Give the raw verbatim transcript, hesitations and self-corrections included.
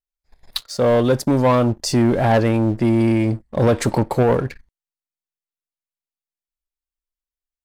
So let's move on to adding the electrical cord.